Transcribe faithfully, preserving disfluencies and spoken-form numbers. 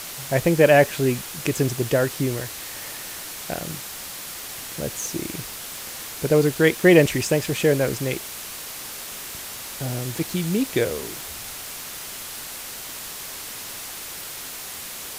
I think that actually gets into the dark humor. Um, let's see. But that was a great, great entries. Thanks for sharing those, Nate. Um, Vicky Miko.